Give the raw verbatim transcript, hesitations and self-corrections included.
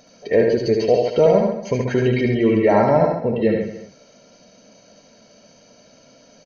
die älteste Tochter von Königin Juliana und ihrem